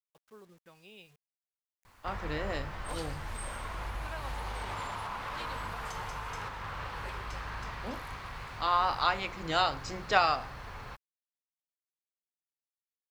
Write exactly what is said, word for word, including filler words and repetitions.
업로드 병이. 아 그래? 어. 어? 아 아예 그냥 진짜